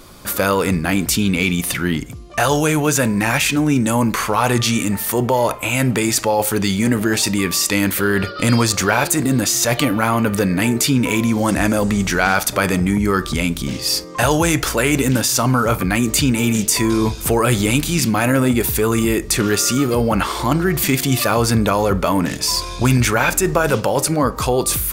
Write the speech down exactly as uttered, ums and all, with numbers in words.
fell in nineteen eighty-three. Elway was a nationally known prodigy in football and baseball for the University of Stanford and was drafted in the second round of the nineteen eighty-one M L B draft by the New York Yankees. Elway played in the summer of nineteen eighty-two for a Yankees minor league affiliate to receive a one hundred fifty thousand dollar bonus. When drafted by the Baltimore Colts